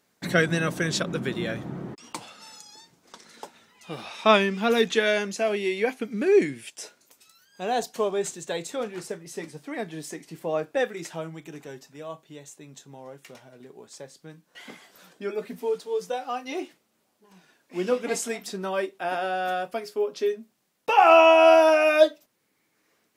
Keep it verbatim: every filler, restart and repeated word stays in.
Okay, and then I'll finish up the video. Oh, home. Hello, germs. How are you? You haven't moved. And as promised, it's day two hundred seventy-six of three hundred sixty-five. Beverly's home. We're going to go to the R P S thing tomorrow for her little assessment. You're looking forward towards that, aren't you? No. We're not going to sleep tonight. Uh, thanks for watching. Bye!